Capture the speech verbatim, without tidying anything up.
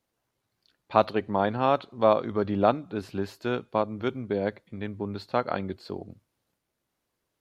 Patrick Meinhardt war über die Landesliste Baden-Württemberg in den Bundestag eingezogen.